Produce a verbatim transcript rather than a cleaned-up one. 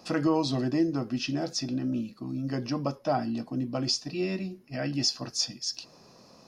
Fregoso, vedendo avvicinarsi il nemico, ingaggiò battaglia con i balestrieri e agli sforzeschi.